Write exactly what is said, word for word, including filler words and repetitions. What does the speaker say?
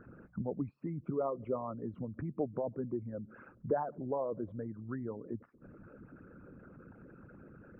And what we see throughout John is when people bump into him, that love is made real. It's